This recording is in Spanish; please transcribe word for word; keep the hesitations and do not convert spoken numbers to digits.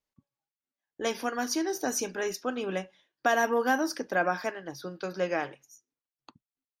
La información está siempre disponible para abogados que trabajan en asuntos legales.